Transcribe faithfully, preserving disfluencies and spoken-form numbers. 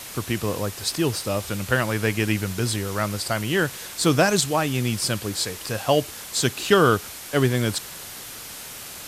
for people that like to steal stuff, and apparently they get even busier around this time of year. So that is why you need SimpliSafe, to help secure everything that's